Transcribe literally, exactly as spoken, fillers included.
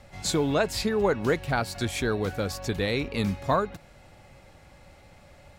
So let's hear what Rick has to share with us today in part